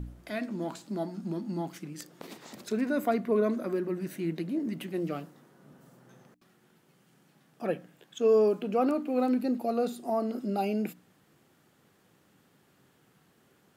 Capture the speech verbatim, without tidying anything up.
and mock, mock, mock series. So these are the five programs available with C E T Key which you can join. Alright, so to join our program you can call us on nine